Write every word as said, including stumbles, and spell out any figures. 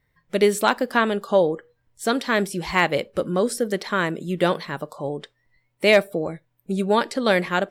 But it's like a common cold. Sometimes you have it, but most of the time you don't have a cold. Therefore, you want to learn how to